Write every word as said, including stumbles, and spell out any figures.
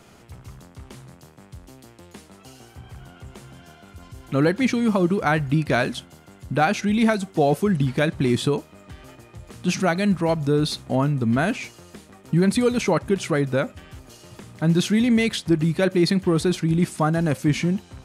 Now let me show you how to add decals. Dash really has a powerful decal placer. Just drag and drop this on the mesh. You can see all the shortcuts right there. And this really makes the decal placing process really fun and efficient.